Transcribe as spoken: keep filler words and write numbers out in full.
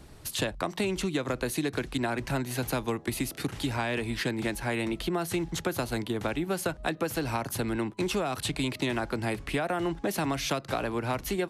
Չէ, կամ թե ինչու Եվրատեսիլը կրկին առիթ հանդիսացավ, որպեսզի սփյուռքի հայերը հիշեն իրենց հայրենիքի մասին, ինչպես ասենք եւ Արիվասը, այլպես էլ հարց է մնում, ինչու է աղջիկը ինքն իրեն ակնհայտ P R անում, մեզ համար շատ կարևոր հարցի եւ